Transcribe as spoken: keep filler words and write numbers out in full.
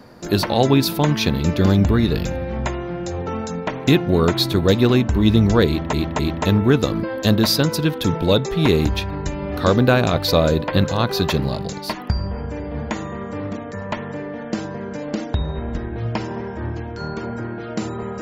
is always functioning during breathing. It works to regulate breathing rate, eight eight, and rhythm, and is sensitive to blood pH, carbon dioxide, and oxygen levels.